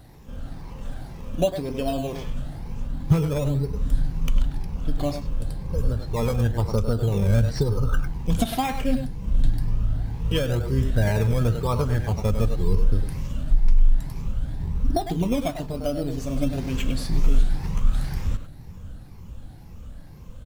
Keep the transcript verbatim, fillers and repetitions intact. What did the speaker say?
Botto che diamo lavoro. Madonna. Che cosa? La scuola mi è passata attraverso. What the fuck? Io ero qui fermo, la scuola mi è passata sotto. Botto, ma come hai fatto a portare dove ci sono sempre principessi di così?